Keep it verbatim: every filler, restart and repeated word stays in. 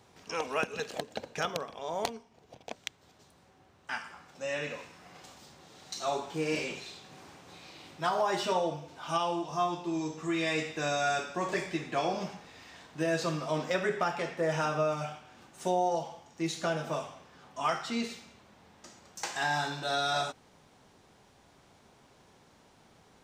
Alright, let's put the camera on. Ah, there we go. Okay. Now I show how, how to create the protective dome. There's on, on every packet they have uh, four this kind of uh, arches. And uh,